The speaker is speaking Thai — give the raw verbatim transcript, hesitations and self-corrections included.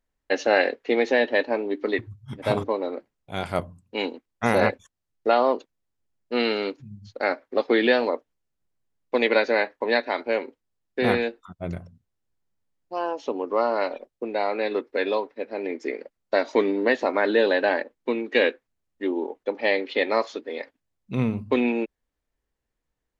ใช่ใช่ที่ไม่ใช่ไททันวิปริตไททันพวกนั้นอะอ่าครับอืมใช่อ่าอ่าแล้วอืมอ่ะเราคุยเรื่องแบบพวกนี้ไปแล้วใช่ไหมผมอยากถามเพิ่มคืออ่าได้ได้ถ้าสมมุติว่าคุณดาวเนี่ยหลุดไปโลกไททันจริงๆอะแต่คุณไม่สามารถเลือกอะไรได้คุณเกิดอยู่กำแพงเขตนอกสุดอย่างเงี้ยอืมคุณ